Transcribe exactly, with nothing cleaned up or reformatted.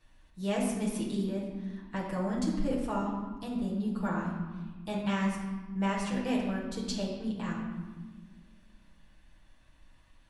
Yes, Missy Edith, I go into pitfall, and then you cry, and ask Master Edward to take me out.